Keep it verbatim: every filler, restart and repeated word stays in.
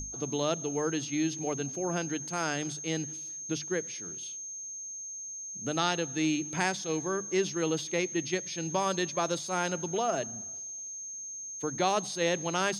the blood. The word is used more than four hundred times in the Scriptures. The night of the Passover, Israel escaped Egyptian bondage by the sign of the blood. For God said, when I